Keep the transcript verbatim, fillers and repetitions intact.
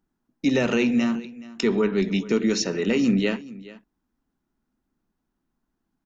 Y la reina, que vuelve victoriosa de la India,